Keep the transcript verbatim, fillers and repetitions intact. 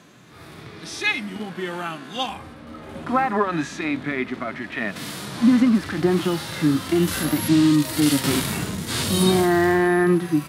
It's a shame you won't be around long. Glad we're on the same page about your chances. Using his credentials to enter the AIM database. And we